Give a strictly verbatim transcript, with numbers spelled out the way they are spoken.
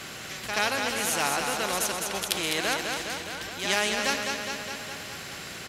caramelizada da nossa pipoqueira e ainda